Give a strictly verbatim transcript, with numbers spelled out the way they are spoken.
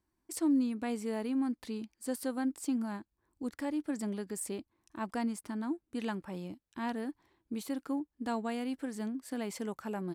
बै समनि बायजोआरि मन्थ्रि जस'वन्त सिंहआ उदखारिफोरजों लोगोसे आफगानिस्तानाव बिरलांफायो आरो बिसोरखौ दावबायारिफोरजों सोलाय सोल' खालामो।